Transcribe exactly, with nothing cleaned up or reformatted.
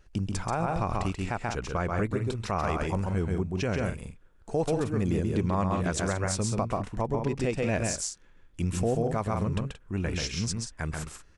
Entire party captured by brigand tribe on homeward journey. Quarter of million demanded as ransom, but would probably take less. Inform government, relations, and